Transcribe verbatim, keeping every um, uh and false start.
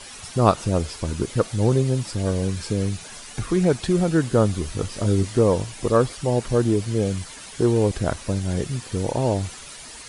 Not satisfied, but kept moaning and sorrowing, saying, "If we had two hundred guns with us, I would go, but our small party of men, they will attack by night and kill all."